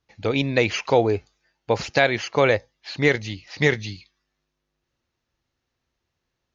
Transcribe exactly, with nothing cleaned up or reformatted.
do innej szkoły, bo w starej szkole śmierdzi, śmierdzi.